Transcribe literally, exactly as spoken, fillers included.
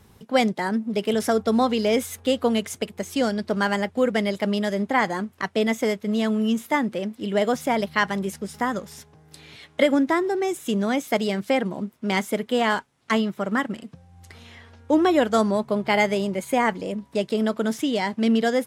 Cuenta de que los automóviles que con expectación tomaban la curva en el camino de entrada apenas se detenían un instante y luego se alejaban disgustados. Preguntándome si no estaría enfermo, me acerqué a, a informarme. Un mayordomo con cara de indeseable y a quien no conocía me miró desde